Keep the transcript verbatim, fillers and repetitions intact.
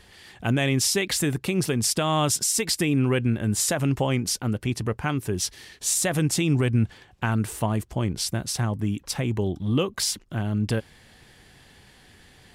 And then in sixth, the Kings Lynn Stars, sixteen ridden and seven points, and the Peterborough Panthers, seventeen ridden and five points. That's how the table looks. And uh,